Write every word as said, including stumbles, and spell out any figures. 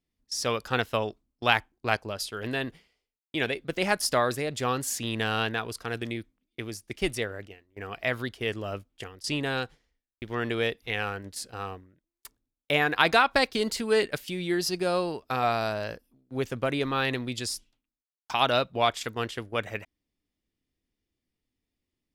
So it kind of felt lack lackluster. And then, you know, they but they had stars. They had John Cena, and that was kind of the new. It was the kids' era again. You know, every kid loved John Cena. People were into it, and um, and I got back into it a few years ago uh, with a buddy of mine, and we just caught up, watched a bunch of what had